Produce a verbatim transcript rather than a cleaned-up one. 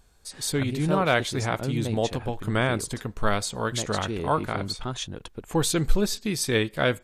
So you do not actually have to use multiple commands to compress or extract archives. For simplicity's sake, I have